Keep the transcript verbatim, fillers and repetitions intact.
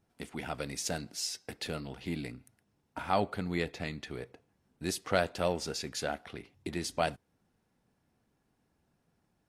if we have any sense, eternal healing. How can we attain to it? This prayer tells us exactly. It is by